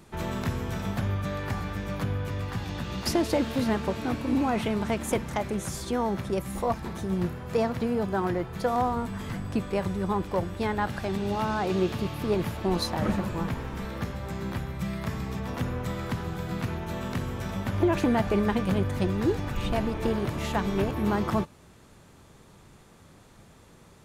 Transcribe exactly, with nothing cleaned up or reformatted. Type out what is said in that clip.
Ça, c'est le plus important pour moi. J'aimerais que cette tradition qui est forte, qui perdure dans le temps, qui perdure encore bien après moi, et mes petites filles, elles feront ça, je crois. Alors, je m'appelle Marguerite Rémy, j'ai habité Charmey, ma grande